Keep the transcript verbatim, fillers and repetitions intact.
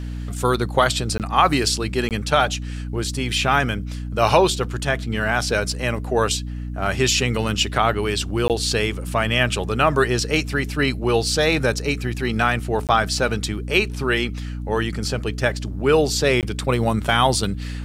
Further questions and obviously getting in touch with Steve Shyman, the host of Protecting Your Assets, and of course, uh, his shingle in Chicago is Will Save Financial. The number is eight three three, W I L L, SAVE. That's eight three three, nine four five, seven two eight three, or you can simply text WILL SAVE to twenty-one thousand.